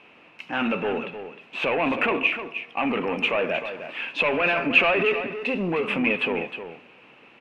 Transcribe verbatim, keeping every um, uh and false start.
and the board. So I'm a coach. I'm going to go and try that. So I went out and tried it. It didn't work for me at all.